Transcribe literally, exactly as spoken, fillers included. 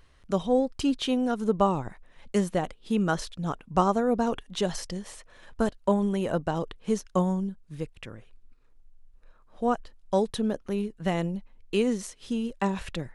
The whole teaching of the bar is that he must not bother about justice, but only about his own victory. What, ultimately, then, is he after?